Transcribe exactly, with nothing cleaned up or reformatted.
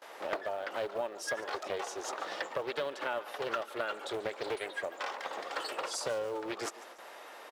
and I, I won some of the cases, but we don't have enough land to make a living from. So we just